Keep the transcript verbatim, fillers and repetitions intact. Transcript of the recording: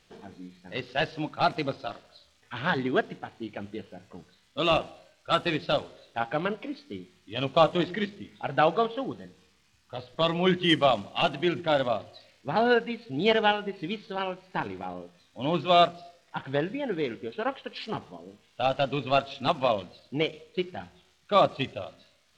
Es esmu kārtības sargs. Aha, ļoti patīkam piesarkungs. Nu labi, kā tevi sauc? Tā kā man kristīja. Ja nu kā tu esi kristīts? Ar Daugavas ūdeni. Kas par muļķībām? Atbild, kā ir vārds. Valdis, Miervaldis, Visvalds, Talivalds. Un uzvārds? Ak, vēl vienu vēlties, rakstot Šnapvalds. Tā tad uzvārds Šnapvalds? Nē, citāds. Kā citāds?